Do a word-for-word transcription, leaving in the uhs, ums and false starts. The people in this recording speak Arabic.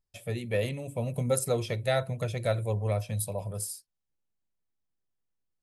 فريق بعينه، فممكن بس لو شجعت ممكن اشجع ليفربول عشان صلاح بس.